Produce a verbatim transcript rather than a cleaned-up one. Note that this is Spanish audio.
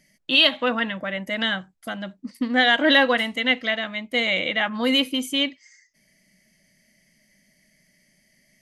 Y después, bueno, en cuarentena, cuando me agarró la cuarentena, claramente era muy difícil.